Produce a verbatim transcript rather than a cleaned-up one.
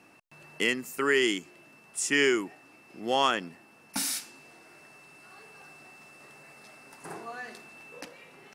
In three, two, one.